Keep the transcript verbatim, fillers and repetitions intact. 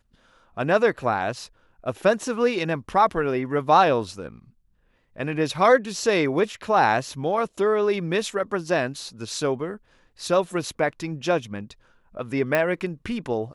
Another class offensively and improperly reviles them, and it is hard to say which class more thoroughly misrepresents the sober, self-respecting judgment of the American people